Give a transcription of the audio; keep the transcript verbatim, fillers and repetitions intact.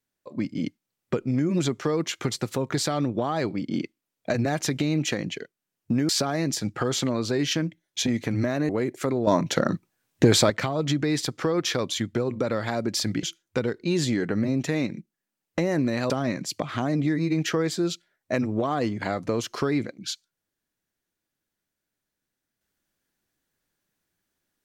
what we eat. But Noom's approach puts the focus on why we eat. And that's a game changer. New science and personalization so you can manage weight for the long term. Their psychology-based approach helps you build better habits and behaviors that are easier to maintain. And they help science behind your eating choices and why you have those cravings.